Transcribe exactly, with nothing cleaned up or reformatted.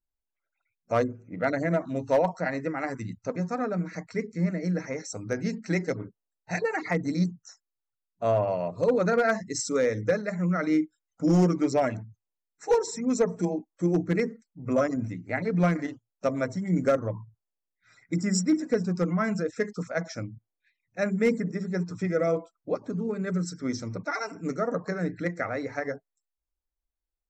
طيب يبقى انا هنا متوقع ان دي معناها ديليت. طب يا ترى لما هكليك هنا ايه اللي هيحصل؟ ده دي كليكابل، هل انا هديليت؟ اه هو ده بقى السؤال، ده اللي احنا بنقول عليه بور ديزاين. فورس يوزر تو تو اوبريت بلايندلي. يعني ايه بلايندلي؟ طب ما تيجي نجرب. It is difficult to determine the effect of action and make it difficult to figure out what to do in every situation. طب تعالى نجرب كده، نكليك على اي حاجه.